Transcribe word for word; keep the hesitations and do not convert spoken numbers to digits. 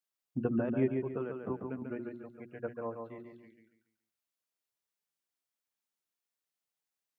The Marriott Hotel at Brooklyn Bridge is located across J Street.